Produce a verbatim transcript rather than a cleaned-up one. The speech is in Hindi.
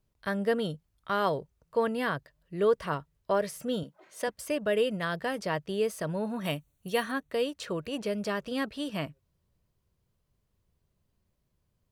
अंगमी, आओ, कोन्याक, लोथा और स्मी सबसे बड़े नागा जातीय समूह हैं, यहाँ कई छोटी जनजातियाँ भी हैं।